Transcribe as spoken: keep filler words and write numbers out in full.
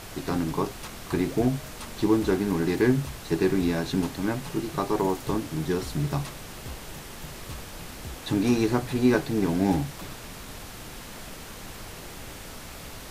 있다는 것, 그리고 기본적인 원리를 제대로 이해하지 못하면 풀기 까다로웠던 문제였습니다. 전기기사 필기 같은 경우